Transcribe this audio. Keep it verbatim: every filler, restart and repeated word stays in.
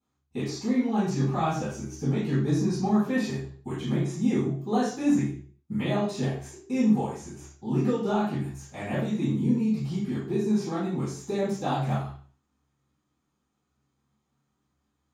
It streamlines your processes to make your business more efficient, which makes you less busy. Mail checks, invoices, legal documents, and everything you need to keep your business running with Stamps dot com.